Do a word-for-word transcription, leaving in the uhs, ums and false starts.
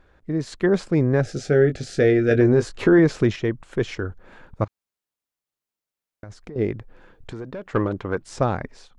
It is scarcely necessary to say that in this curiously shaped fissure, the cascade, to the detriment of its size.